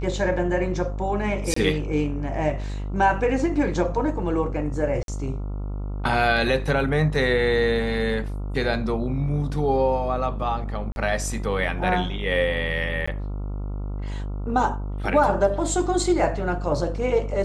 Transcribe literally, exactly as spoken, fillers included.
piacerebbe andare in Giappone e, Sì. e in, eh, ma per esempio il Giappone come lo organizzeresti? Eh, letteralmente chiedendo un mutuo alla banca, un prestito e andare Ah. lì e Ma fare guarda, tutto. posso consigliarti una cosa che eh,